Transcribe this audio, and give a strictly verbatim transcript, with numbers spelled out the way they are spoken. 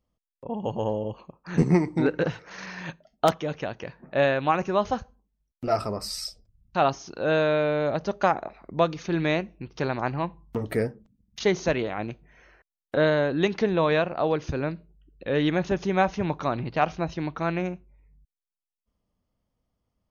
اوه اوكي اوكي اوكي أه ما عندك اضافه؟ لا خلاص خلاص. أه اتوقع باقي فيلمين نتكلم عنهم. اوكي شيء سريع يعني. أه لينكولن لوير اول فيلم أه يمثل فيه ماثيو ماكونهي. تعرف ماثيو ماكونهي؟